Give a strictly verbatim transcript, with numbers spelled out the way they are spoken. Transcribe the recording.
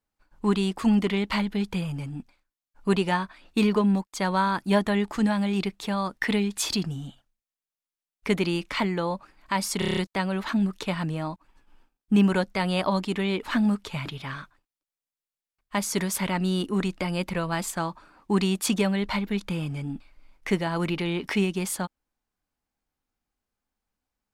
우리 궁들을 밟을 때에는 우리가 일곱 목자와 여덟 군왕을 일으켜 그를 치리니 그들이 칼로 아수르 땅을 황무케 하며 니므롯 땅의 어기를 황무케 하리라. 아수르 사람이 우리 땅에 들어와서 우리 지경을 밟을 때에는 그가 우리를 그에게서